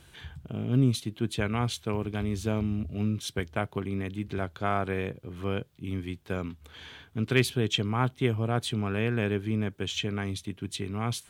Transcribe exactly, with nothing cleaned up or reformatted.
În instituția noastră organizăm un spectacol inedit la care vă invităm. În treisprezece martie, Horațiu Măleele revine pe scena instituției noastre